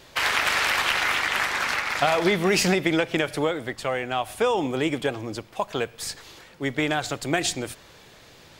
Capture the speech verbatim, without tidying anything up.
Uh, we've recently been lucky enough to work with Victoria in our film, The League of Gentlemen's Apocalypse. We've been asked not to mention the